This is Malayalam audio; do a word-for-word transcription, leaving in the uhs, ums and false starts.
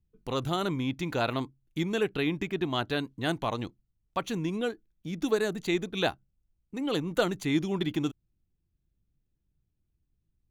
പ്രധാന മീറ്റിംഗ് കാരണം ഇന്നലെ ട്രെയിൻ ടിക്കറ്റ് മാറ്റാൻ ഞാൻ പറഞ്ഞു, പക്ഷേ നിങ്ങൾ ഇതുവരെ അത് ചെയ്തിട്ടില്ല. നിങ്ങൾ എന്താണ് ചെയ്തുകൊണ്ടിരിക്കുന്നത്?